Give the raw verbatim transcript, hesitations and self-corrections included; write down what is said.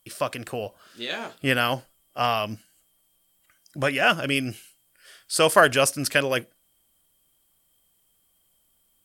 fucking cool. Yeah. You know? Um, but yeah, I mean, so far Justin's kind of like